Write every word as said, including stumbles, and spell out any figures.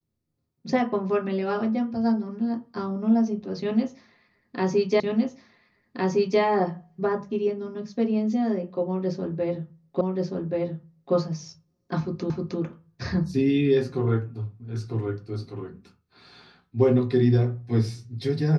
O sea, conforme le vayan pasando una- a uno las situaciones, así ya, así ya va adquiriendo una experiencia de cómo resolver, cómo resolver cosas a futuro. Sí, es correcto, es correcto, es correcto. Bueno, querida, pues yo ya